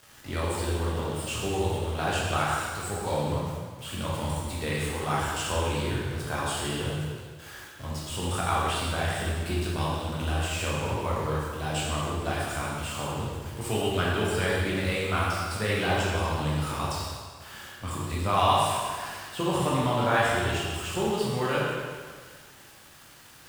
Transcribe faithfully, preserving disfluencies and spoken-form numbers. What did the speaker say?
Die hoofden worden dan geschoren om een luisterlaag te voorkomen. Misschien ook wel een goed idee voor lagere scholen hier, het kaalscheren. Want sommige ouders die weigeren hun kind te behandelen met luistershow, waardoor luizen maar op blijven gaan naar scholen. Bijvoorbeeld mijn dochter heeft binnen één maand twee luizenbehandelingen gehad. Maar goed, ik dwaal af. Sommige van die mannen weigeren dus om gescholden te worden.